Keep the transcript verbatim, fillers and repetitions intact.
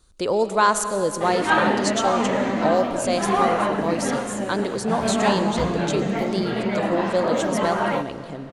The old rascal, his wife and his children all possessed powerful voices, and it was not strange that the Duke believed the whole village was welcoming him.